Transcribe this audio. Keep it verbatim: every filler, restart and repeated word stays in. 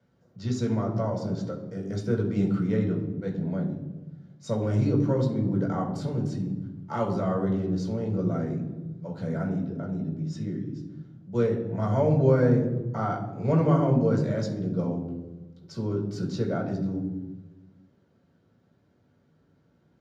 just in my thoughts instead of being creative, making money. So when he approached me with the opportunity, I was already in the swing of like, okay, I need to, I need to be serious. But my homeboy, I, one of my homeboys asked me to go to, to check out this dude